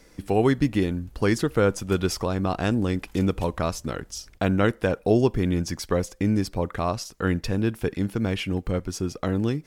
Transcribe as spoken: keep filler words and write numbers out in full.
Before we begin, please refer to the disclaimer and link in the podcast notes. And note that all opinions expressed in this podcast are intended for informational purposes only